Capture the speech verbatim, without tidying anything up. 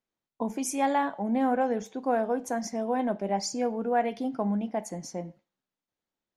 Ofiziala une oro Deustuko egoitzan zegoen operazio buruarekin komunikatzen zen.